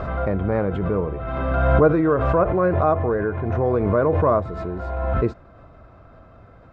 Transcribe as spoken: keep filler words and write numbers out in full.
and manageability. Whether you're a frontline operator controlling vital processes, a